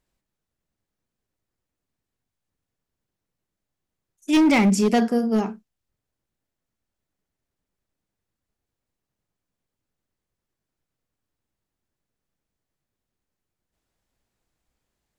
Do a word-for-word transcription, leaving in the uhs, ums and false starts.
金斩吉的哥哥。